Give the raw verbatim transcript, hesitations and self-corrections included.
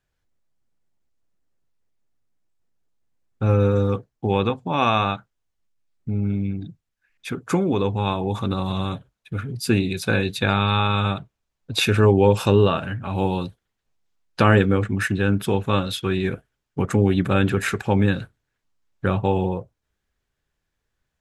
呃，我的话，嗯，就中午的话，我可能就是自己在家。其实我很懒，然后当然也没有什么时间做饭，所以我中午一般就吃泡面。然后